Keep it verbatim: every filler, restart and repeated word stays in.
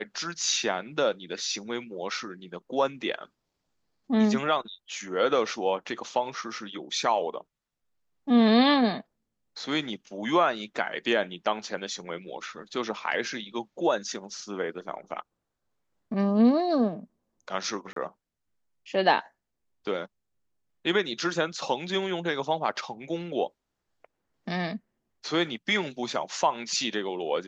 之前的你的行为模式、你的观点，已经让你觉得说这个方式是有效的，嗯，所以你不愿意改变你当前的行为模式，就是还是一个惯性思维的想法，嗯，看是不是？是的，对，因为你之前曾经用这个方法成功过，嗯所以你并不想放弃这个逻辑，